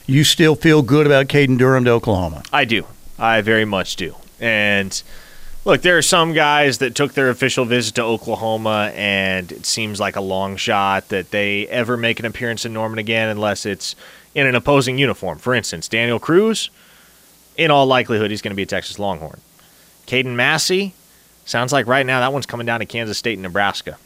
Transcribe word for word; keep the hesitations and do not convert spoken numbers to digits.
You still feel good about Caden Durham to Oklahoma? I do. I very much do. And look, there are some guys that took their official visit to Oklahoma, and it seems like a long shot that they ever make an appearance in Norman again unless it's in an opposing uniform. For instance, Daniel Cruz, in all likelihood, he's going to be a Texas Longhorn. Caden Massey, sounds like right now that one's coming down to Kansas State and Nebraska.